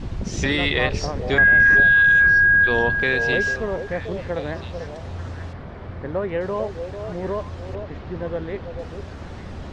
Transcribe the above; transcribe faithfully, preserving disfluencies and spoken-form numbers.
Sí, es... Yo, ¿vos qué decís? Cash ಕಡಿಮೆ ಎಲ್ಲೋ ಎರಡು ಮೂರು ಇಷ್ಟು ದಿನದಲ್ಲಿ